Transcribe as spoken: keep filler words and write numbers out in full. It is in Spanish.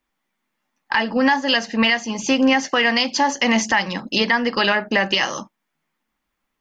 Algunas de las primeras insignias fueron hechas en estaño y eran de color plateado.